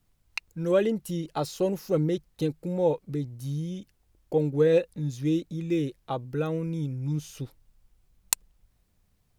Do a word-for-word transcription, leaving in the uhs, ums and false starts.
Nuɔ́lin ti asɔ́n fwɛ mɛ́kɛ́ kúmɔ bɛ́jǐ kɔ́ŋgwɛ́ nzẅɛ́ ílê ablánŋ́ ní núsú.